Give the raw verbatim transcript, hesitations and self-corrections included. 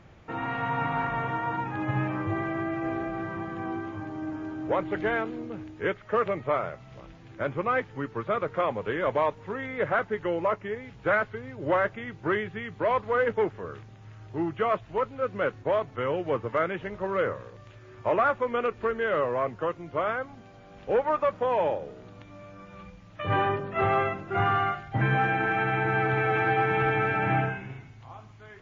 Once again, it's curtain time. And tonight we present a comedy about three happy-go-lucky, daffy, wacky, breezy Broadway hoofers who just wouldn't admit vaudeville was a vanishing career. A laugh-a-minute premiere on Curtain Time, Over the Falls.